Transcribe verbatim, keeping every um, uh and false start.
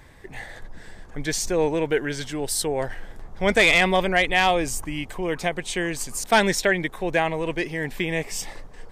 I'm just still a little bit residual sore. One thing I am loving right now is the cooler temperatures. It's finally starting to cool down a little bit here in Phoenix.